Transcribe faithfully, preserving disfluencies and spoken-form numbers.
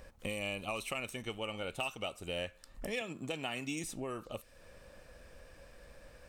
And I was trying to think of what I'm going to talk about today. And, you know, the nineties were a